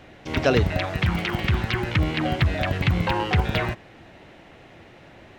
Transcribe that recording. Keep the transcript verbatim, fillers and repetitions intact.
Italy.